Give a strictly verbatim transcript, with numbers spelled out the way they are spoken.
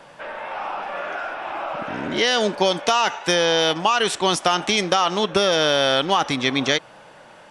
E un contact. Marius Constantin, da, nu dă, nu atinge mingea.